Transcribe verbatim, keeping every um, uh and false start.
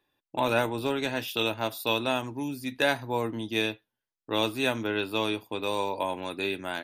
مادربزرگ هشتاد و هفت ساله‌ام روزی ده بار میگه راضیم به رضای خدا و آماده مرگ.